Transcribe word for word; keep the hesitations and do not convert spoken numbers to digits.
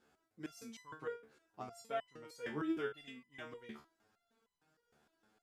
misinterpret on the spectrum of say we're either getting, you know, moving